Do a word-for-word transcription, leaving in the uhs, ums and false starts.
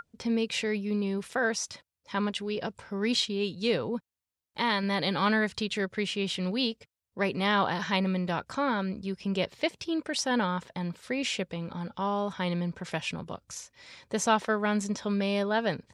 to make sure you knew first how much we appreciate you, and that in honor of Teacher Appreciation Week, right now at Heinemann dot com, you can get fifteen percent off and free shipping on all Heinemann professional books. This offer runs until May eleventh,